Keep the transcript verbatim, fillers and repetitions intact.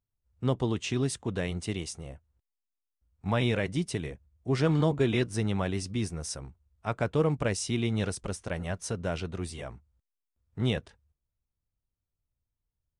Но получилось куда интереснее. Мои родители уже много лет занимались бизнесом, о котором просили не распространяться даже друзьям. Нет.